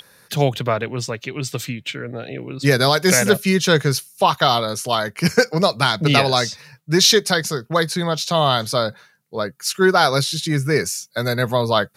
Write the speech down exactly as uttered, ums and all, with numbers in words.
talked about it was like it was the future and that it was yeah they're like this better. Is the future because fuck artists like well not that but yes. they were like this shit takes like way too much time so like screw that let's just use this and then everyone was like